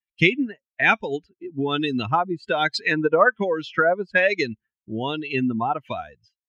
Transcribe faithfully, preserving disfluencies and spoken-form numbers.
Caden Appelt won in the hobby stocks, and the dark horse, Travis Hagen, won in the modifieds.